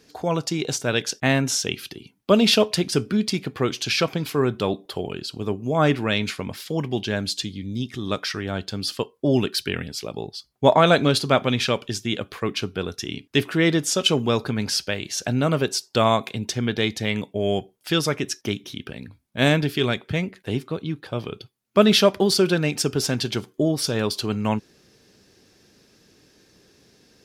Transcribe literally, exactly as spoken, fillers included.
quality, aesthetics, and safety. Bunny Shop takes a boutique approach to shopping for adult toys, with a wide range from affordable gems to unique luxury items for all experience levels. What I like most about Bunny Shop is the approachability. They've created such a welcoming space, and none of it's dark, intimidating, or feels like it's gatekeeping. And if you like pink, they've got you covered. Bunny Shop also donates a percentage of all sales to a non-